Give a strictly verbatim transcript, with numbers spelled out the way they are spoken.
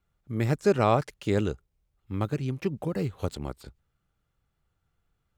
مےٚ ہیژٕ راتھ کیلہٕ مگر یم چھ گۄڈے ہۄژمژٕ۔